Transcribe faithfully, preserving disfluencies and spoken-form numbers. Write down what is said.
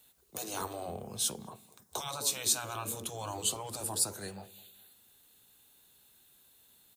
vediamo, insomma, cosa ci riserverà il futuro. Un saluto e forza Cremo.